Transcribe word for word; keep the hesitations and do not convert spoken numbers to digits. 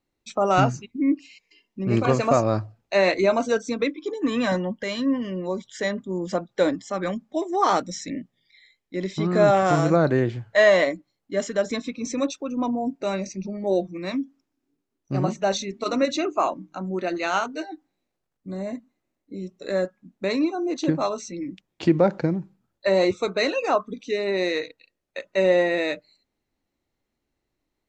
De falar Hum, assim, ninguém Nunca conhece. ouvi É uma, ci- falar. é, e é uma cidadezinha bem pequenininha, não tem oitocentos habitantes, sabe? É um povoado, assim. E ele Hum, tipo um fica. vilarejo. É, e a cidadezinha fica em cima, tipo, de uma montanha, assim, de um morro, né? É uma Uhum. cidade toda medieval, amuralhada, né? E é bem Que, medieval, assim. que bacana. É, e foi bem legal, porque é,